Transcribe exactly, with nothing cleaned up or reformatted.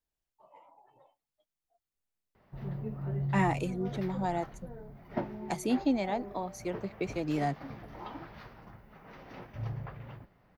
Ah, es mucho más barato. ¿Así en general o cierta especialidad?